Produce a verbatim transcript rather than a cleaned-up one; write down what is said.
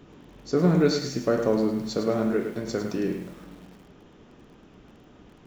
seven hundred sixty five thousand seven hundred and seventy eight